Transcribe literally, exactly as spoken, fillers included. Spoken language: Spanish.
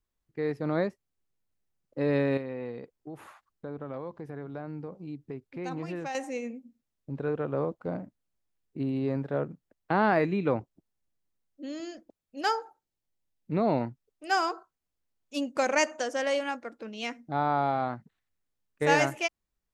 que eso no es. Eh, uf, entra duro a la boca y sale blando y Está pequeño. muy Ese fácil. entra duro a la boca y entra. Ah, el hilo. Mm, no, No. no. Incorrecto, solo hay una oportunidad. Ah, ¿qué ¿Sabes era? qué?